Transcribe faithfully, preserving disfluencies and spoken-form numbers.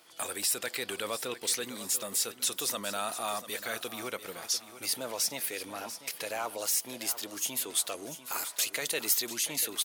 Ale vy jste také dodavatel poslední instance. Co to znamená a jaká je to výhoda pro vás? My jsme vlastně firma, která vlastní distribuční soustavu a při každé distribuční soustavě